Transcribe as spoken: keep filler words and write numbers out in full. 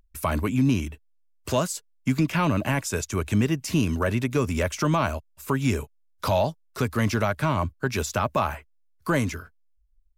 find what you need. Plus, you can count on access to a committed team ready to go the extra mile for you. Call, click Grainger dot com, or just stop by. Grainger,